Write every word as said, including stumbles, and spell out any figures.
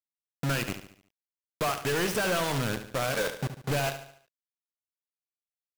Maybe. But there is that element, right, that